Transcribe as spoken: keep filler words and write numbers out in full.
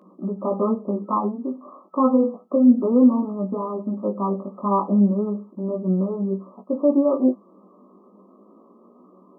visitadores para os países, talvez estender, né, minha viagem para a Itália, ficar um mês, um mês e meio, que seria o